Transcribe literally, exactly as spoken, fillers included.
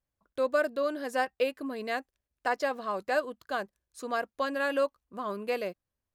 ऑक्टोबर दोन हजार एक म्हयन्यांत ताच्या व्हांवत्या उदकांत सुमार पंदरा लोक व्हांवन गेले.